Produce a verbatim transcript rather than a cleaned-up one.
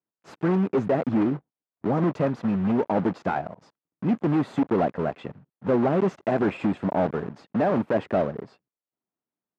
Spring, is that you? Warmer temps mean new Allbirds styles. Meet the new Superlight collection, the lightest ever shoes from Allbirds, now in fresh colors.